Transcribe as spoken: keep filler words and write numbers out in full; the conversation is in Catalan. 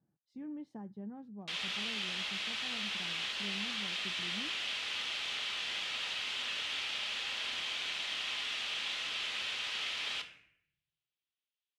Si un missatge no es vol que aparegui al costat a l'entrada però no es vol suprimir,